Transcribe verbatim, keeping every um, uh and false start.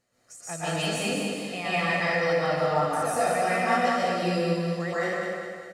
amazing, and I really want to go on that. So when I found out that you were